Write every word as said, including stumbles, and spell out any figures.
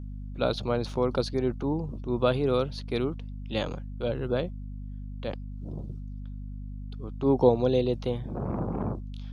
Plus minus four का square root two, to बाहर और square root eleven divided by ten. तो two common ले लेते हैं,